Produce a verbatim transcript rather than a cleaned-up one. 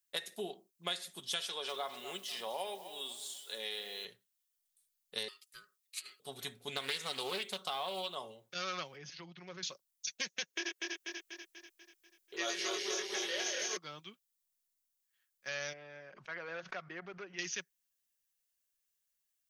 É tipo... Mas, tipo, já chegou a jogar muitos jogos? É... é tipo, na mesma noite ou tal, ou não? Não, não, não. Esse jogo tudo uma vez só. Esse jogo você começa jogando é, pra galera ficar bêbada e aí você